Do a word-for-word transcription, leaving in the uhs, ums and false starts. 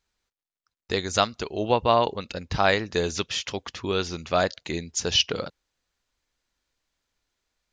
Der gesamte Oberbau und ein Teil der Substruktur sind weitgehend zerstört.